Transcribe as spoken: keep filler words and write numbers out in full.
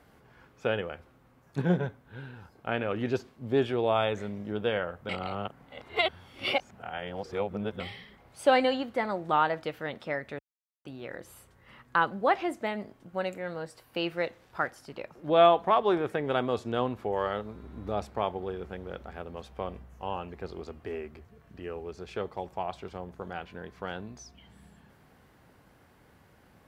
So anyway, I know, you just visualize and you're there. Uh, I almost opened it. No. So I know you've done a lot of different characters over the years. Uh, what has been one of your most favorite parts to do? Well, probably the thing that I'm most known for, and thus probably the thing that I had the most fun on because it was a big deal, was a show called Foster's Home for Imaginary Friends.